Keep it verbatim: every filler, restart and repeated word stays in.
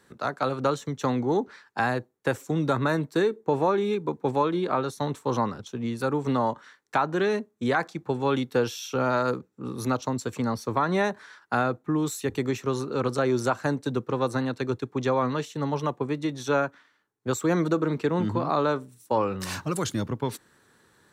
tak? Ale w dalszym ciągu te fundamenty powoli, bo powoli, ale są tworzone, czyli zarówno kadry, jak i powoli też e, znaczące finansowanie, e, plus jakiegoś roz, rodzaju zachęty do prowadzenia tego typu działalności. No można powiedzieć, że wiosłujemy w dobrym kierunku, mhm. ale wolno. Ale właśnie, a propos